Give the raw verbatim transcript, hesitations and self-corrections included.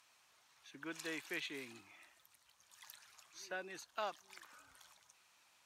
It's a good day fishing. Sun is up.